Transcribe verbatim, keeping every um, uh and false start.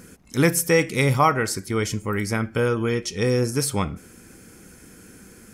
Let's take a harder situation, for example, which is this one.